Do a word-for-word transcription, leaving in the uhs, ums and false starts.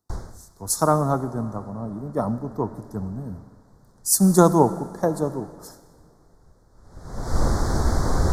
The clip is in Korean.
또 사랑을 하게 된다거나 이런 게 아무것도 없기 때문에 승자도 없고 패자도 없고